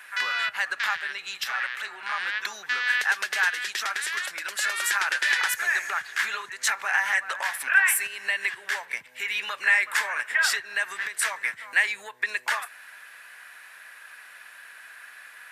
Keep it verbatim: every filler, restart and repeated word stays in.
Had the pop a nigga, he try to play with mama doobler. Amagata, he try to switch me, them shells is hotter. I spent the block, reload the chopper, I had to off him. Seeing that nigga walking, hit him up, now he crawling. Should've never been talking, now you up in the coffin.